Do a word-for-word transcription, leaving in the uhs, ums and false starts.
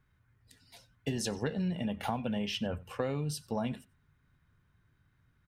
It is written in a combination of prose, blank